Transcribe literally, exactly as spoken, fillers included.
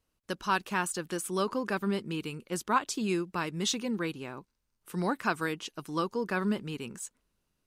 The podcast of this local government meeting is brought to you by Michigan Radio. For more coverage of local government meetings,